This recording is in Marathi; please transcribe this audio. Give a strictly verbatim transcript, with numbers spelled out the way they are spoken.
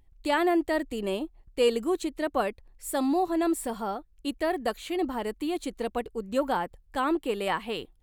त्यानंतर तिने तेलगू चित्रपट संमोहनमसह इतर दक्षिण भारतीय चित्रपट उद्योगात काम केले आहे.